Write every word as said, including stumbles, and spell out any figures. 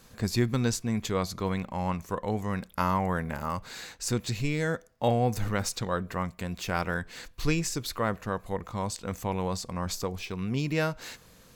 because you've been listening to us going on for over an hour now. So to hear all the rest of our drunken chatter, please subscribe to our podcast and follow us on our social media.